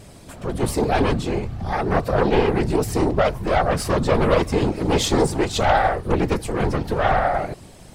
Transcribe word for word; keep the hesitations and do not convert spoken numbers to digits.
producing energy are not only reducing, but they are also generating emissions which are related to rental to our